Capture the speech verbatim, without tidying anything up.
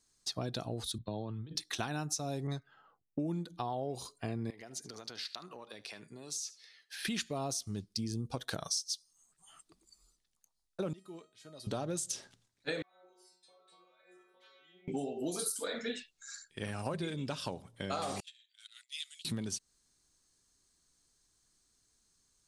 Reichweite aufzubauen mit Kleinanzeigen und auch eine ganz interessante Standorterkenntnis. Viel Spaß mit diesem Podcast. Hallo Nico, schön, dass du da bist. Hey Markus, wo, wo sitzt du eigentlich? Ja, heute in Dachau. Äh, ah, okay. Nee, in München mindestens.